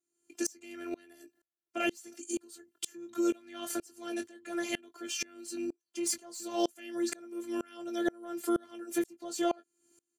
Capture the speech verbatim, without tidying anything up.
make this a game and win it. But I just think the Eagles are too good on the offensive line that they're going to handle Chris Jones, and Jason Kelce's a Hall of Famer. He's going to move him around, and they're going to run for one hundred fifty plus yards.